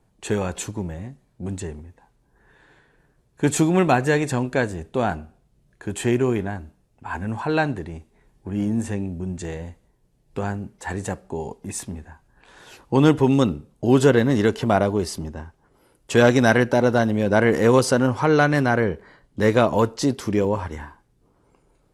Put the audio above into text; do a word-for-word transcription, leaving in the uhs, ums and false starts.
죄와 죽음의 문제입니다. 그 죽음을 맞이하기 전까지 또한 그 죄로 인한 많은 환난들이 우리 인생 문제에 또한 자리 잡고 있습니다. 오늘 본문 오 절에는 이렇게 말하고 있습니다. 죄악이 나를 따라다니며 나를 애워싸는 환난의 날을 내가 어찌 두려워하랴.